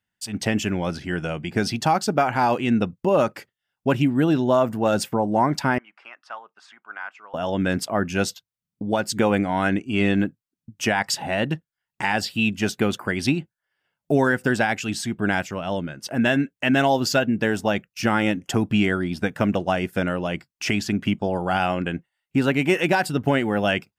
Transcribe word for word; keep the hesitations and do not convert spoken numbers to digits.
intention was here, though, because he talks about how in the book, what he really loved was for a long time, you can't tell if the supernatural elements are just what's going on in Jack's head as he just goes crazy, or if there's actually supernatural elements. And then and then all of a sudden there's like giant topiaries that come to life and are like chasing people around. And he's like, it, it got to the point where like